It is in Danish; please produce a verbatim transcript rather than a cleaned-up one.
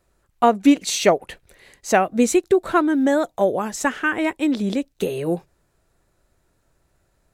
Og vildt sjovt. Så hvis ikke du er kommet med over, så har jeg en lille gave.